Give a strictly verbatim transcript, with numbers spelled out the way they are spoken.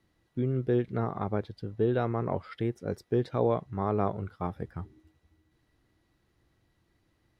Bühnenbildner arbeitete Wildermann auch stets als Bildhauer, Maler und Grafiker.